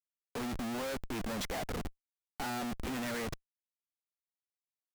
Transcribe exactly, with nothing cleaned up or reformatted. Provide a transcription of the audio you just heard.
or you can work with venture capital um, in an area